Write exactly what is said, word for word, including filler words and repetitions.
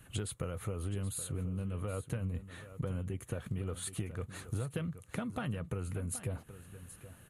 że sparafrazując słynne Nowe Ateny Benedykta Chmielowskiego. Zatem kampania prezydencka